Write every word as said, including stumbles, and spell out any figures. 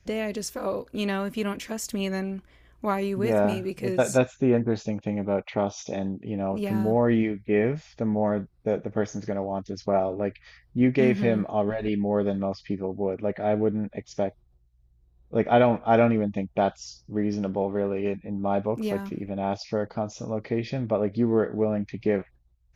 day I just felt, you know, if you don't trust me, then why are you with me? Yeah, that, Because, that's the interesting thing about trust. And, you know, the yeah. more you give, the more that the person's going to want as well. Like you gave Mm-hmm. him already more than most people would. Like I wouldn't expect, like I don't, I don't even think that's reasonable really in, in my book, like Yeah. to even ask for a constant location. But like you were willing to give